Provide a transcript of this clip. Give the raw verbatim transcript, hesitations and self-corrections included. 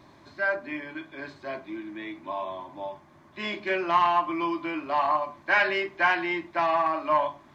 Statue, a statue make marble. Tic la blue de la, tally tally talo.